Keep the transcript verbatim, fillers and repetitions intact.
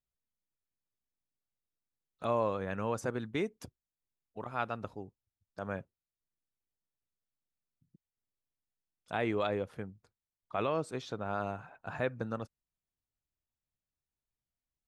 اه يعني هو ساب البيت وراح قعد عند اخوه. تمام. ايوه ايوه فهمت. خلاص ايش انا احب ان انا.